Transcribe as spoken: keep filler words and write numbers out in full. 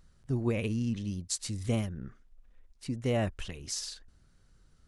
The way leads to them, to their place.